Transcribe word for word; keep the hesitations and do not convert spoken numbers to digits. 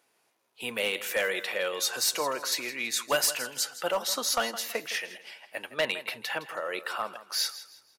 He made fairy tales, historic series, westerns, but also science fiction and many contemporary comics.